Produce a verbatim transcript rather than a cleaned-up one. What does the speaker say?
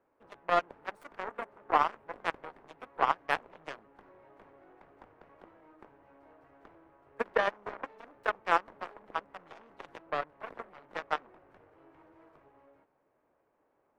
Dịch bệnh đang xuất khẩu rau củ quả vẫn đạt được những kết quả đáng ghi nhận. Thực trạng người mắc chứng trầm cảm và khủng hoảng tâm lý do dịch bệnh có dấu hiệu gia tăng.